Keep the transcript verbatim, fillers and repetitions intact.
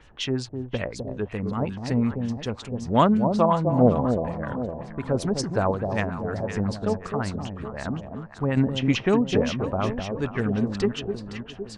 Chiz begged that they might sing just one song more there, because Missus Alexander had been so kind to them when she showed them about the German stitches.